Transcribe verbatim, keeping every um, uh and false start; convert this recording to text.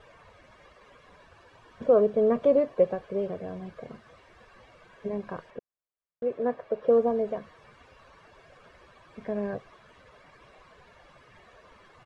そう、別に泣けるって歌ってる映画ではないから。なんか、泣くと興ざめじゃん。だから、